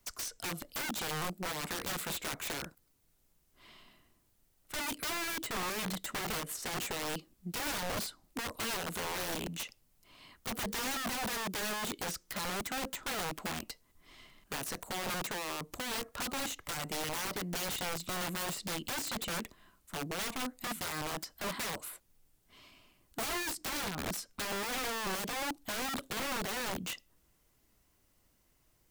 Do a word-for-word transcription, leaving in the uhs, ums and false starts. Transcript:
of aging water infrastructure. From the early to mid-twentieth century, dams were all the rage. But the dam-building binge is coming to a turning point. That's according to a report published by the United Nations University Institute for Water, Environment, and Health. Those dams are nearing middle and old age.